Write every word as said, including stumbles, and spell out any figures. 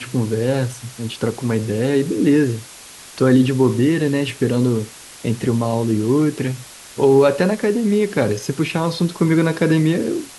conversa, a gente troca uma ideia e beleza. Tô ali de bobeira, né? Esperando entre uma aula e outra. Ou até na academia, cara. Se puxar um assunto comigo na academia, eu